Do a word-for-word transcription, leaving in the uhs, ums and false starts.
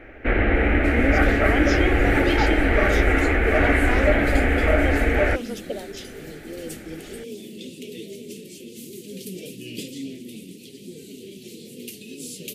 Més que València, València i Grossos, que van caure en les vides dels esperats.